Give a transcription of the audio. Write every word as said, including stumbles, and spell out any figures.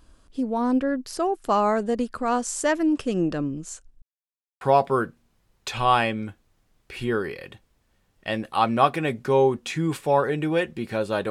He wandered so far that he crossed seven kingdoms. Proper time period. And I'm not going to go too far into it because I don't